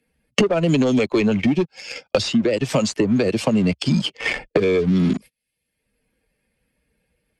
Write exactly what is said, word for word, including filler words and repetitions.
Det var nemlig noget med at gå ind og lytte og sige, hvad er det for en stemme, hvad er det for en energi? Øhm,